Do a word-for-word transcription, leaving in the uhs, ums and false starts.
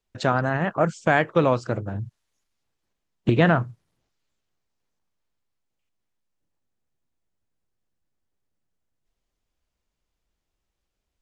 बचाना है और फैट को लॉस करना है। ठीक है ना।